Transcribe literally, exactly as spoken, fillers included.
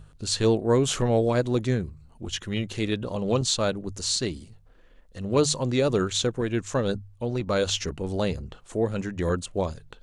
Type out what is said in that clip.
This hill rose from a wide lagoon, which communicated on one side with the sea, and was on the other separated from it only by a strip of land, four hundred yards wide.